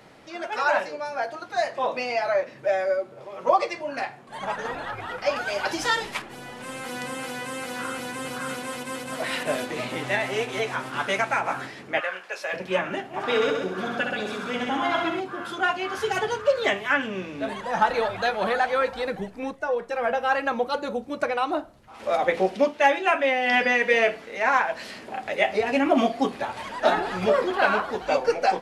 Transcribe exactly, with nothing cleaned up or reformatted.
තියෙන කාල සීමාව ඇතුළත මේ අර රෝගෙ තිබුණේ නැහැ. ඇයි මේ අතිසාරේ? නෑ ඒ ඒ අපේ කතාවක්. මැඩම්ට සර්ට කියන්නේ අපේ මුත්තට පිසිස් වෙන තමයි අපි මේ කුක්සුරාගේට සිගඩටත් ගෙනියන්නේ. අන්න. හරි දැන් ඔහෙලාගේ ඔය කියන කුක් මුත්තා ඔච්චර වැඩකාරෙන් නම් මොකද්ද කුක් මුත්තගේ නම? අපේ කුක් මුත්තා ඇවිල්ලා මේ මේ එයා එයාගේ නම මුක්කුත්තා. මුක්කුත්තා මුක්කුත්තා.